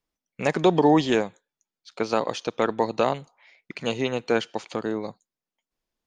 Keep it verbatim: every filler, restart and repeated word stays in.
— Не к добру є, — сказав аж тепер Богдан, і княгиня теж повторила: